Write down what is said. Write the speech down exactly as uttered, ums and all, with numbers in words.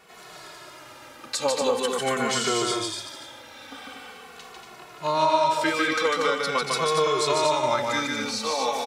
Top left corner shows. Oh, feeling going back to my toes. Oh my goodness. Oh.